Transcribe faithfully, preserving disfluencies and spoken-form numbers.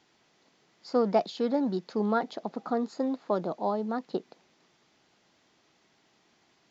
so that shouldn't be too much of a concern for the oil market